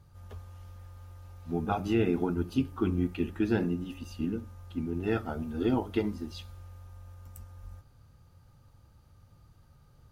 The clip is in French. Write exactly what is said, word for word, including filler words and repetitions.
Bombardier Aéronautique connut quelques années difficiles qui menèrent à une réorganisation.